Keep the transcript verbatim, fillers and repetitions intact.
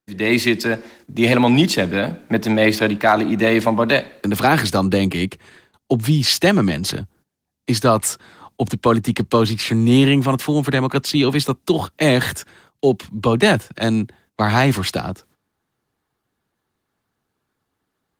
V V D zitten die helemaal niets hebben met de meest radicale ideeën van Baudet. En de vraag is dan, denk ik, op wie stemmen mensen? Is dat op de politieke positionering van het Forum voor Democratie of is dat toch echt op Baudet en waar hij voor staat?